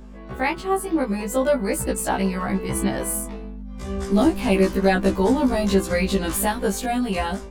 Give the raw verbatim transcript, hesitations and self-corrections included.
Franchising removes all the risk of starting your own business. Located throughout the Gawler Ranges region of South Australia,